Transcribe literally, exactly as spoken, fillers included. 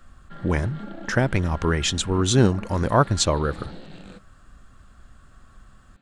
when trapping operations were resumed on the Arkansas River.